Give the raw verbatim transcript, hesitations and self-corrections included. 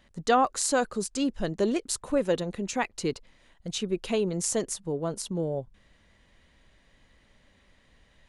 The dark circles deepened, the lips quivered and contracted, and she became insensible once more.